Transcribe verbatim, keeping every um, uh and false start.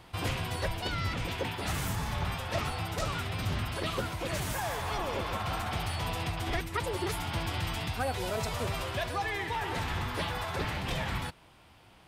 早くやられちゃって。